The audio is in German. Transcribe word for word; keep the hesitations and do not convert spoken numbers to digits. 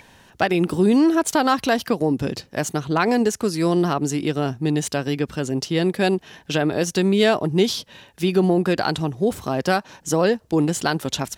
Bei den Grünen hat es danach gleich gerumpelt. Erst nach langen Diskussionen haben sie ihre Ministerriege präsentieren können. Cem Özdemir und nicht, wie gemunkelt, Anton Hofreiter soll Bundeslandwirtschaftsminister